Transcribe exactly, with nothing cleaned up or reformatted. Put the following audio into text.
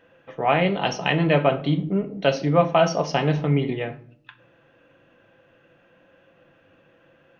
Ryan als einen der Banditen des Überfalls auf seine Familie.